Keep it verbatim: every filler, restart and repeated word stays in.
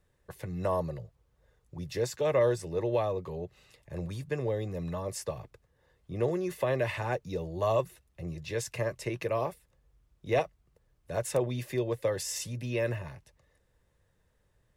are phenomenal. We just got ours a little while ago, and we've been wearing them nonstop. You know when you find a hat you love and you just can't take it off? Yep, that's how we feel with our C D N hat.